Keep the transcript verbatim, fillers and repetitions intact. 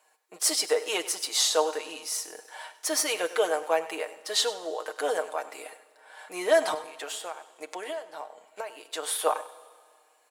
你自己的业自己收的意思。这是一个个人观点，这是我的个人观点。你认同也就算，你不认同那也就算。